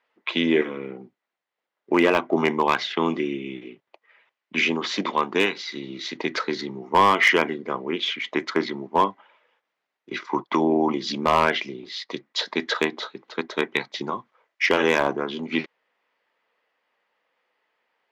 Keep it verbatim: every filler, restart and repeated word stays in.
qui, euh, où il y a la commémoration des, du génocide rwandais. C'était très émouvant. Je suis allé dedans, oui, c'était très émouvant. Les photos, les images, les, c'était, c'était très, très, très, très pertinent. Je suis allé à, dans une ville